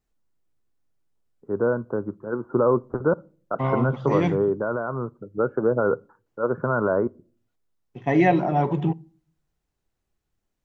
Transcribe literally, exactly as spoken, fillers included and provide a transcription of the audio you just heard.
ايه ده، انت جبتها لي بسهوله قوي كده اه عشان نكسب ولا تخيل. ايه؟ لا لا يا عم، ما تهزرش بيها. لا عشان انا لعيب. تخيل انا كنت